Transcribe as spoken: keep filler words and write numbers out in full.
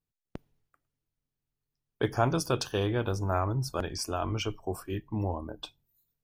Bekanntester Träger des Namens war der islamische Prophet Mohammed.